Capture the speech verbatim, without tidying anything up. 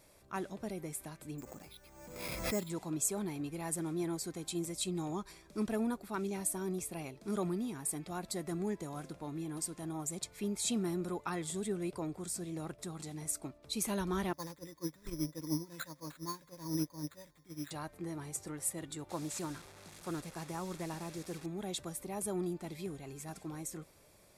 al Operei de Stat din București. Sergiu Comisioane emigrează în o mie nouă sute cincizeci și nouă împreună cu familia sa în Israel. În România se întoarce de multe ori după o mie nouă sute nouăzeci, fiind și membru al juriului concursurilor George Enescu. Și sala mare a Palatului Culturii din Târgu Mureș a fost martora unui concert dirijat de maestrul Sergiu Comisioane. Fonoteca de Aur de la Radio Târgu Mureș păstrează un interviu realizat cu maestrul